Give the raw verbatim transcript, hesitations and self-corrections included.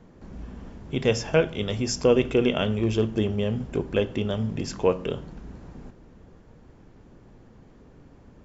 it has held in a historically unusual premium to platinum this quarter